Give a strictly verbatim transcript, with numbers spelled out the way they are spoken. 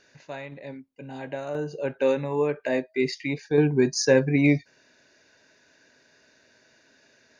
I find empanadas a turnover type pastry filled with savory